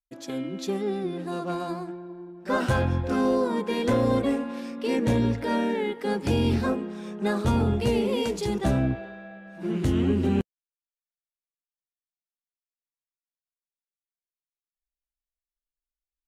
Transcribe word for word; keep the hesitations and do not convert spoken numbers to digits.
चंचल हवा कहा तो दिलों ने कि मिलकर कभी हम न होंगे जुदा।